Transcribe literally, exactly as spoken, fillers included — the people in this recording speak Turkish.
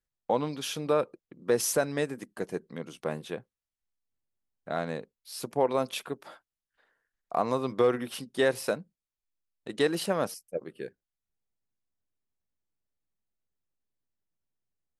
Onun dışında beslenmeye de dikkat etmiyoruz bence. Yani spordan çıkıp anladım Burger King yersen e, gelişemezsin tabii ki.